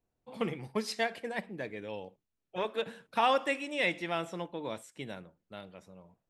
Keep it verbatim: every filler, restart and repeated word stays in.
子に申し訳ないんだけど、僕、顔的には一番その子が好きなの。なんかその、